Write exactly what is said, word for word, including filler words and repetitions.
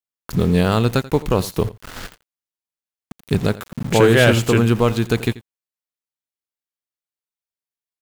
no nie, ale tak po prostu. Jednak boję wiesz, się, że to czy... będzie bardziej takie